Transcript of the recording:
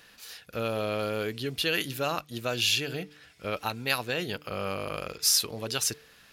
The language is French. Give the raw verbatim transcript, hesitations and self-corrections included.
Euh, Guillaume Pirret, il va, il va gérer euh, à merveille, euh, ce, on va dire, cette